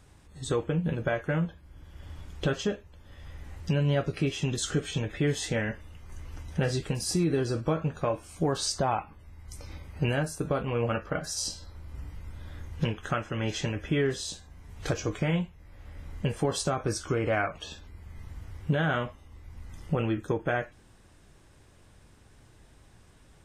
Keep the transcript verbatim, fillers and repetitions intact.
is open in the background. Touch it, and then the application description appears here. And as you can see, there's a button called Force Stop, and that's the button we want to press. And confirmation appears. Touch OK, and Force Stop is grayed out. Now, when we go back